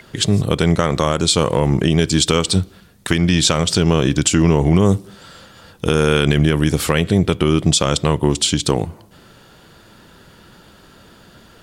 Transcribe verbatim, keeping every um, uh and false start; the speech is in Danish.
Og dengang drejer det sig om en af de største kvindelige sangstemmer i det tyvende århundrede, øh, nemlig Aretha Franklin, der døde den sekstende august sidste år.